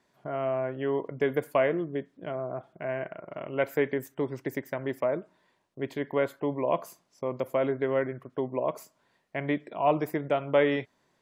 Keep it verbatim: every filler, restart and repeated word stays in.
uh, you there is a file which uh, uh, let's say it is two hundred fifty-six M B file which requires two blocks. So the file is divided into two blocks, and it all this is done by